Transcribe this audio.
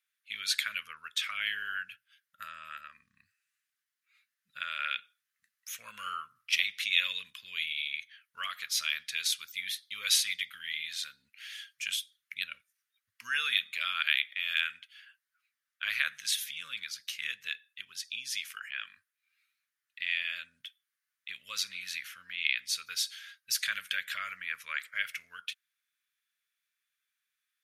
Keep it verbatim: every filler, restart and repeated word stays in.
he was kind of a retired um, uh, former J P L employee, rocket scientist with U S C degrees, and just, you know, brilliant guy. And I had this feeling as a kid that it was easy for him, and it wasn't easy for me. And so this this kind of dichotomy of like, I have to work to